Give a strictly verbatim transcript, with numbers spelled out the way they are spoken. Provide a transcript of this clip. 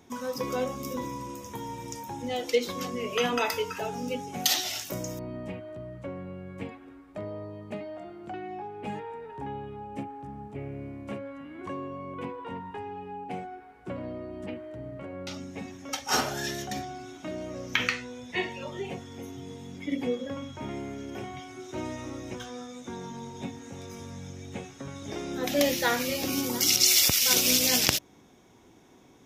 भाजी काढून घेऊ. या डिशमध्ये या वाटीत काढून घेते. आता कांदे ना भाजून घ्या.